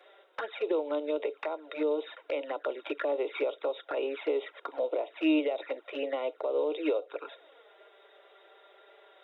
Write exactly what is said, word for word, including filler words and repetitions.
Ha sido un año de cambios en la política de ciertos países como Brasil, Argentina, Ecuador y otros.